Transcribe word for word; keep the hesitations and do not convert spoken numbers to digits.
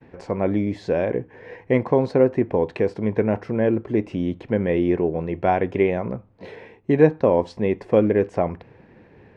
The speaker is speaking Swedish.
Analyser, en konservativ podcast om internationell politik med mig, Ronny Berggren. I detta avsnitt följer ett samtal